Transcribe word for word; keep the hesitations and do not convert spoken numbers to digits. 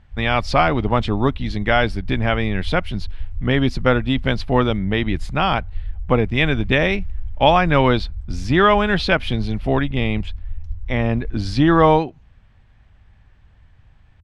the outside with a bunch of rookies and guys that didn't have any interceptions. Maybe it's a better defense for them, maybe it's not. But at the end of the day, all I know is zero interceptions in forty games and zero